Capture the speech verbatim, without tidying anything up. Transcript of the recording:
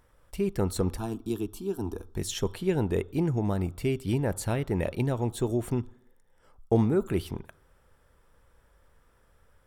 Tätern zum Teil irritierende bis schockierende Inhumanität jener Zeit in Erinnerung zu rufen, um möglichen